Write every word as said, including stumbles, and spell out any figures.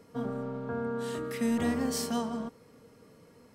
그래서